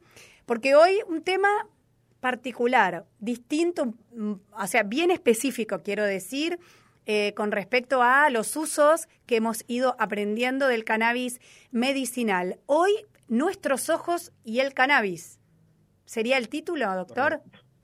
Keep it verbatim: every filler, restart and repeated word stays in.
Porque hoy un tema particular, distinto, o sea, bien específico, quiero decir, eh, con respecto a los usos que hemos ido aprendiendo del cannabis medicinal. Hoy, nuestros ojos y el cannabis. ¿Sería el título, doctor?